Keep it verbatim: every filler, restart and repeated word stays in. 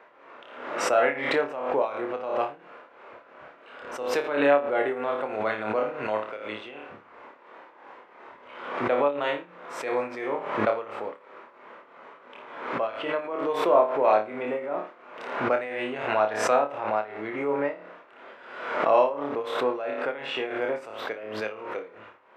सारे डिटेल्स आपको आगे बताता हूँ। सबसे पहले आप गाड़ी ओनर का मोबाइल नंबर नोट कर लीजिए, double nine seven zero double four. बाकी नंबर दोस्तों आपको आगे मिलेगा, बने रहिए हमारे साथ हमारे वीडियो में। और दोस्तों लाइक करें, शेयर करें, सब्सक्राइब ज़रूर करें।